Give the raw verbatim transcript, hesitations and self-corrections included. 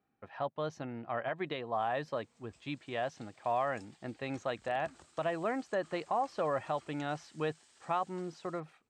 help us in our everyday lives, like with G P S in the car and, and things like that. But I learned that they also are helping us with problems sort of